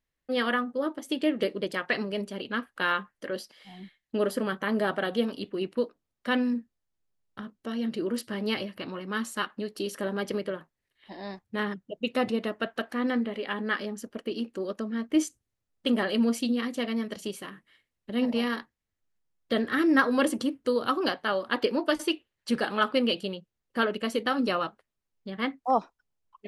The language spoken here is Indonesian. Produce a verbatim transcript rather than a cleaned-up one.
Ya orang tua pasti dia udah udah capek mungkin cari nafkah, terus Hmm. ngurus rumah tangga, apalagi yang ibu-ibu kan apa yang diurus banyak ya, kayak mulai masak, nyuci segala macam itulah. Mm-mm. Nah, ketika dia dapat tekanan dari anak yang seperti itu, otomatis tinggal emosinya aja kan yang tersisa. Kadang dia Mm-mm. dan anak umur segitu, aku nggak tahu. Adikmu pasti juga ngelakuin kayak gini. Kalau dikasih tahu jawab, ya kan? Oh,